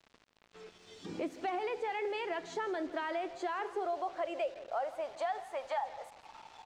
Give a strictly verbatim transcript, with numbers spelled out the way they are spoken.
इस पहले चरण में रक्षा मंत्रालय चार सौ रोबो खरीदेगी और इसे जल्द से जल्द